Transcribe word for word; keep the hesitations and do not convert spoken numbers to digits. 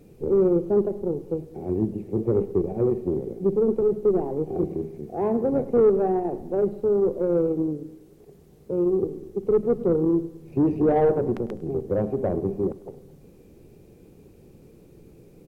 E Santa Croce. Ah, lì di fronte all'ospedale, signora? Di fronte all'ospedale, sì. Ah, sì, sì. Angolo che va verso eh, eh, i Tre Portoni. Sì, sì, ho capito, capito. Grazie tanto, signora.